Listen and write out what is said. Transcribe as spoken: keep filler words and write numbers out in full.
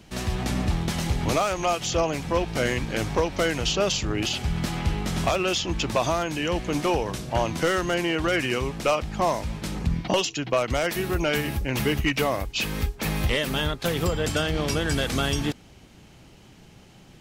When I am not selling propane and propane accessories, I listen to Behind the Open Door on Paramania Radio dot com, hosted by Maggie Renee and Vicki Johns. Yeah, man, I'll tell you what, that dang old internet, man, you just